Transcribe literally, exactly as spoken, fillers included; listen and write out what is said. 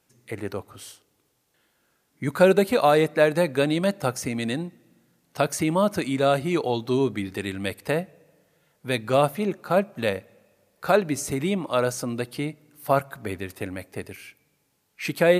elli dokuz. Yukarıdaki ayetlerde ganimet taksiminin taksimat-ı ilahi olduğu bildirilmekte ve gafil kalple kalb-i selim arasındaki fark belirtilmektedir. Şikayet